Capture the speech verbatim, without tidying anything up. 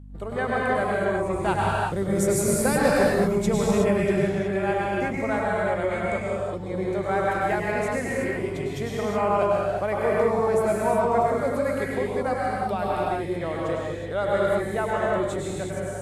Troviamo anche la numerosità prevista sull'Italia, come dicevo, nelle regioni generali temporaneo miglioramento con il ritorno anche di altri stessi, invece il centro-nord fare conto con questa nuova perturbazione che porterà appunto anche delle piogge. E allora verifichiamo le precipitazioni.